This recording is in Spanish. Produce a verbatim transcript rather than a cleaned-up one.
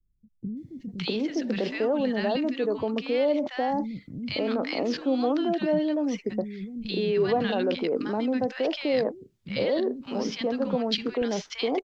triste, súper feo, vulnerable, pero como que él está en, en su mundo a través de la música. Y bueno, lo que más me impactó es que él, siendo como un chico inocente,